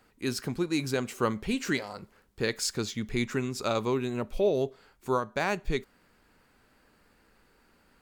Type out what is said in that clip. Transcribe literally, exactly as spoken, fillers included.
is completely exempt from Patreon picks because you patrons uh, voted in a poll for our bad pick.